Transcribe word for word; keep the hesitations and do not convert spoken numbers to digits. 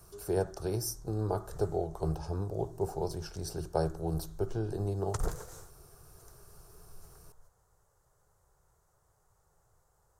quert Dresden, Magdeburg und Hamburg, bevor sie schließlich bei Brunsbüttel in die Not